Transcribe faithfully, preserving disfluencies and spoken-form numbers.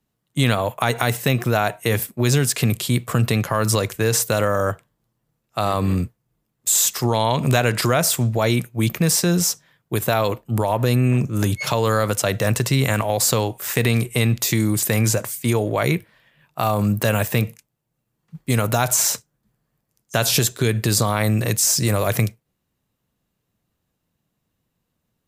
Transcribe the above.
you know, I, I think that if Wizards can keep printing cards like this that are um, strong, that address white weaknesses without robbing the color of its identity and also fitting into things that feel white, um, then I think, you know, that's that's just good design. It's, you know, I think